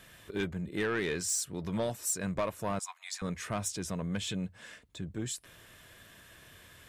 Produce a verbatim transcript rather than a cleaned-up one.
urban areas. Well, the Moths and Butterflies of New Zealand Trust is on a mission to boost